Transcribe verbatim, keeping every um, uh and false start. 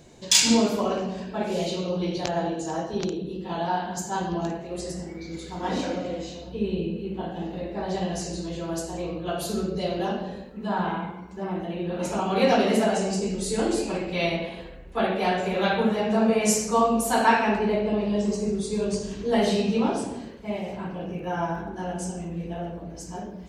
molt fort perquè hi hagi un oblit generalitzat i que ara estan molt actius i estan més que mai. I per tant crec que les generacions més joves tenim l'absolut deure de mantenir aquesta memòria també des de les institucions, perquè el que recordem també és com s'ataquen directament les institucions legítimes a partir de l'alçament militar del cop d'estat.